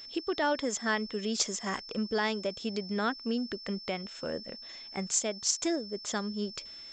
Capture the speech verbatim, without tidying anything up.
He put out his hand to reach his hat, implying that he did not mean to contend further, and said, still with some heat,